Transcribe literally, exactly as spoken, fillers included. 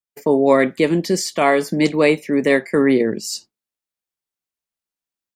award given to stars midway through their careers.